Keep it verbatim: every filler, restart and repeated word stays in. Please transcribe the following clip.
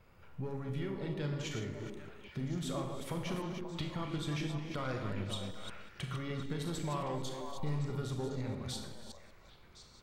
We'll review and demonstrate the use of functional decomposition diagrams to create business models in the Visible Analyst.